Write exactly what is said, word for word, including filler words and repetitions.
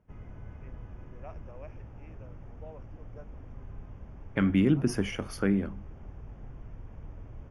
لأ ده واحد إيه، ده الموضوع واخدينه بجد. كان بيلبس الشخصية.